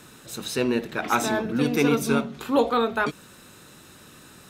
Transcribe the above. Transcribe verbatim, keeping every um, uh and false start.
Съвсем не е така. Аз имам лютеница.